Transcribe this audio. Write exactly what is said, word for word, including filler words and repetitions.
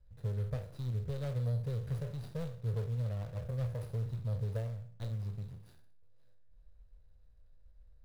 que le parti, le P L A de Montet est très satisfait de revenir la, la première force politique montésane à l'exécutif.